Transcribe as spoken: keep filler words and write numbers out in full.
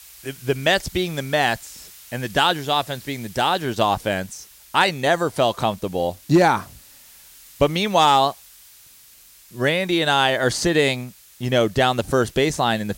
the, the Mets being the Mets and the Dodgers offense being the Dodgers offense, I never felt comfortable. Yeah. But meanwhile, Randy and I are sitting, you know, down the first baseline in the